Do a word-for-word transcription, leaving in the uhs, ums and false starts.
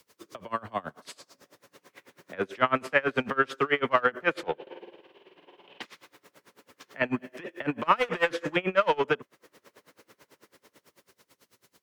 of our hearts. As John says in verse three of our epistle, and, and by this we know that